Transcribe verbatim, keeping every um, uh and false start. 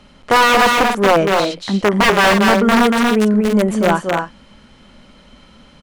Far was the bridge, and the river nibbling its green peninsula.